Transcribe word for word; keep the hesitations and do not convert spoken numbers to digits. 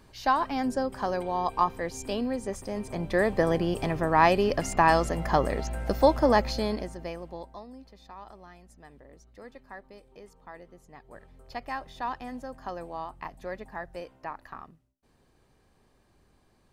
Sha Anso Color Wall offers stain resistance and durability in a variety of styles and colors. The full collection is available only to Sha Alliance members. Georgia Carpet is part of this network. Check out Sha Anso Color Wall at georgia carpet dot com.